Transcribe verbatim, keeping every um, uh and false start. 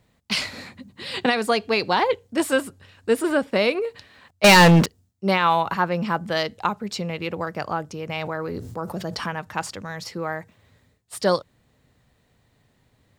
And I was like, wait, what? This is this is a thing? And now, having had the opportunity to work at LogDNA, where we work with a ton of customers who are still